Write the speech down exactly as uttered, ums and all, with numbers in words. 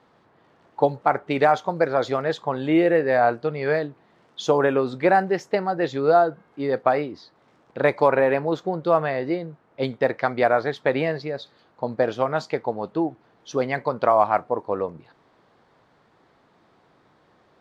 Compartirás conversaciones con líderes de alto nivel sobre los grandes temas de ciudad y de país. Recorreremos junto a Medellín e intercambiarás experiencias con personas que, como tú, sueñan con trabajar por Colombia.